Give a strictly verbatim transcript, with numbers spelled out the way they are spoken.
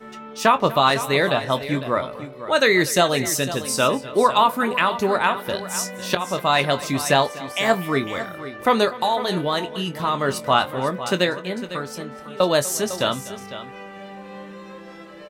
Shopify is there to help you grow. Whether you're selling scented soap or offering outdoor outfits, Shopify helps you sell everywhere. From their all-in-one e-commerce platform to their in-person P O S system,